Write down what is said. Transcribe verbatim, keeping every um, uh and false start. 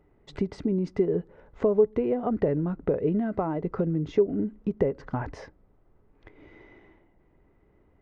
Justitsministeriet for at vurdere, om Danmark bør indarbejde konventionen i dansk ret.